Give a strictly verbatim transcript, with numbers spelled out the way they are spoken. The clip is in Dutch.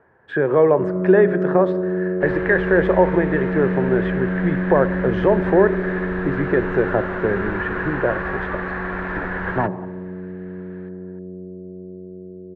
Roland Kleven te gast. Hij is de kerstverse algemeen directeur van uh, circuitpark Zandvoort. Dit weekend uh, gaat het uh, nieuwe circuit daar van start. Knallen.